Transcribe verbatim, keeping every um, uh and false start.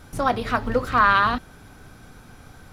สวัสดีค่ะคุณลูกค้า